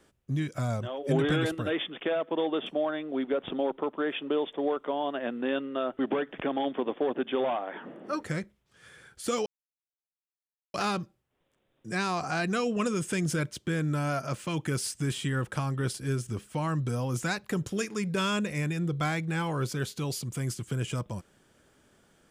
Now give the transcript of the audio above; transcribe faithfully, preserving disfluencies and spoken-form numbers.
New, uh, no, we're in the nation's capital this morning. We've got some more appropriation bills to work on, and then uh, we break to come home for the fourth of July. Okay. So um, now I know one of the things that's been uh, a focus this year of Congress is the Farm Bill. Is that completely done and in the bag now, or is there still some things to finish up on?